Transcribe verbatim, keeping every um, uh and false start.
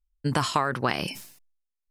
the hard way.